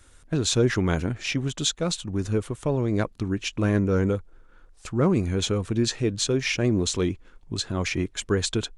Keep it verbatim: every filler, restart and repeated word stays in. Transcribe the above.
As a social matter, she was disgusted with her for following up the rich landowner. Throwing herself at his head so shamelessly was how she expressed it.